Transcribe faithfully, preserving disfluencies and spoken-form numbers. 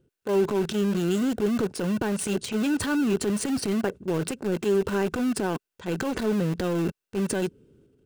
報告建議醫管局總辦事處應參與晉升選拔和職位調派工作，提高透明度，並在